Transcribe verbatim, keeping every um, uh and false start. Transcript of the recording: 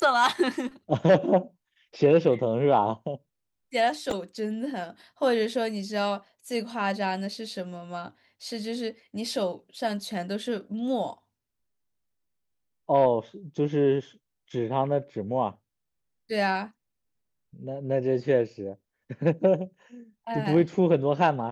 怎么？写的手疼是吧？写的手真疼，或者说你知道最夸张的是什么吗？是就是你手上全都是墨。哦，是就是纸上的纸墨啊。对啊。那那这确实，你不会哎，出很多汗吗？